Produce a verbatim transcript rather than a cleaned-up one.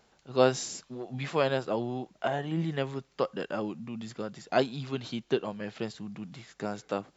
because before N S I would I really never thought that I would do this kind of things I even hated on my friends who do this kind of stuff